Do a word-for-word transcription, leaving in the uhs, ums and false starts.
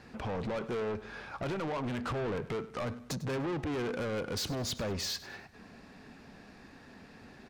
pod, like the, I don't know what I'm going to call it, but I, there will be a, a, a small space